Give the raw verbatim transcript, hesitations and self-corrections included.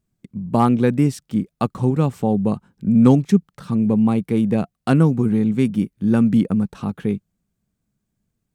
ꯕꯪꯒ꯭ꯂꯥꯗꯦꯁꯀꯤ ꯑꯈꯧꯔꯥ ꯐꯥꯎꯕ ꯅꯣꯡꯆꯨꯞ ꯊꯪꯕ ꯃꯥꯏꯀꯩꯗ ꯑꯅꯧꯕ ꯔꯦꯜꯋꯦꯒꯤ ꯂꯝꯕꯤ ꯑꯃ ꯊꯥꯈ꯭ꯔꯦ꯫